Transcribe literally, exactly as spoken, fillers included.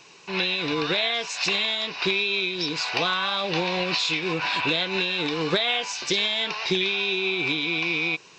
me rest in peace. Why won't you let me rest in peace?